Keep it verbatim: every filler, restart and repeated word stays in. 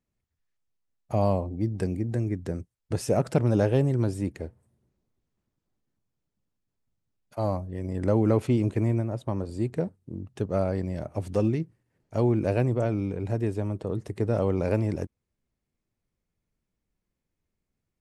اه جدا جدا جدا، بس اكتر من الاغاني المزيكا. اه يعني لو لو في امكانيه ان انا اسمع مزيكا بتبقى يعني افضل لي، او الاغاني بقى ال- الهاديه زي ما انت قلت كده، او الاغاني